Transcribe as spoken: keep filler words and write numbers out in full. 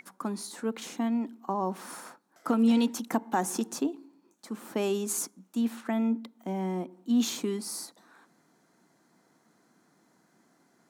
construction of community capacity to face different uh, issues